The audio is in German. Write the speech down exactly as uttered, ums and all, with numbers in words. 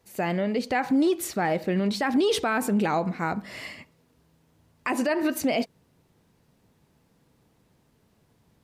sein und ich darf nie zweifeln und ich darf nie Spaß im Glauben haben. Also dann wird es mir echt